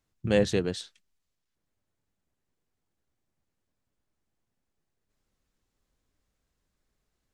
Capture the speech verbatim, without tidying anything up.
ماشي يا باشا.